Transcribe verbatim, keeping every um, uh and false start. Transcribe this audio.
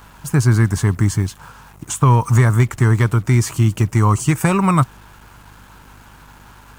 στη συζήτηση επίσης στο διαδίκτυο για το τι ισχύει και τι όχι. Θέλουμε να